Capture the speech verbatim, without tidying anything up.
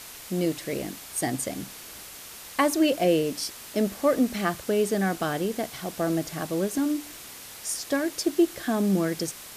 nutrient sensing. As we age, important pathways in our body that help our metabolism start to become more dis-